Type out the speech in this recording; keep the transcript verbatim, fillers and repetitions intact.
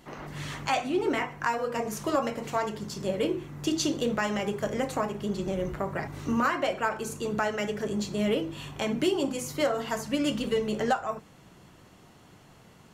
At UNIMEP, I work at the School of Mechatronic Engineering, teaching in Biomedical Electronic Engineering program. My background is in biomedical engineering, and being in this field has really given me a lot of